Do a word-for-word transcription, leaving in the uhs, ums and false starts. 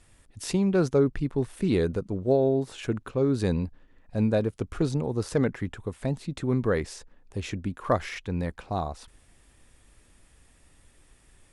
It seemed as though people feared that the walls should close in, and that if the prison or the cemetery took a fancy to embrace, they should be crushed in their clasp.